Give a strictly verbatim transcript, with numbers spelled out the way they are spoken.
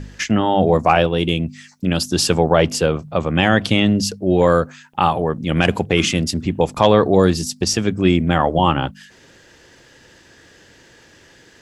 or violating, you know, the civil rights of, of Americans or, uh, or, you know, medical patients and people of color, or is it specifically marijuana?